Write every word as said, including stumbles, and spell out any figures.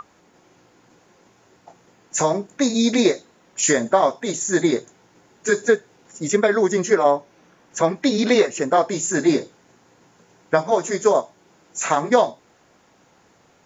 从第一列选到第四列，这这已经被录进去了哦。从第一列选到第四列，然后去做常用